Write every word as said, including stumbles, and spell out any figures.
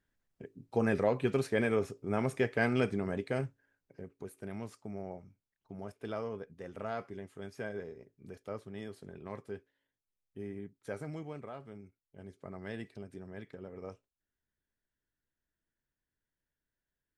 con el rock y otros géneros. Nada más que acá en Latinoamérica, eh, pues tenemos como, como este lado de- del rap y la influencia de, de Estados Unidos en el norte. Y se hace muy buen rap en, en Hispanoamérica, en Latinoamérica, la verdad.